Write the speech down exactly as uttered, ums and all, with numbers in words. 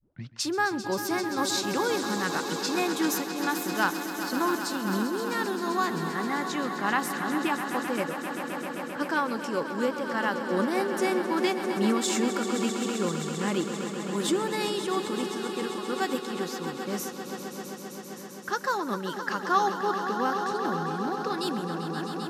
いちまんごせんの白い花が一年中咲きますが、そのうち実になるのはななじゅうからさんびゃっこ程度。カカオの木を植えてからごねんぜん後で実を収穫できるようになり、ごじゅうねん以上取り続けることができるそうです。カカオの実、カカオポッドは木の根元に実ります。